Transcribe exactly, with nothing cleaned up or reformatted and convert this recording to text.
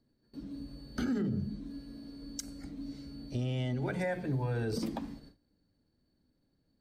And what happened was